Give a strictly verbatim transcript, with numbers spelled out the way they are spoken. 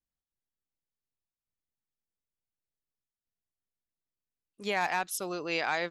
Yeah, absolutely. I've